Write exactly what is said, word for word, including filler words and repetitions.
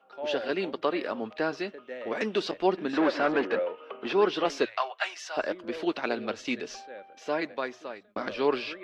وشغالين بطريقة ممتازة، وعنده سبورت من لويس هاملتون، جورج راسل أو أي سائق بفوت على المرسيدس سايد باي سايد مع جورج